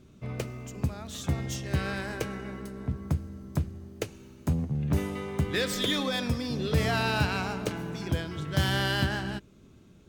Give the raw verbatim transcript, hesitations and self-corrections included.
To my sunshine, let's you and me lay our feelings down.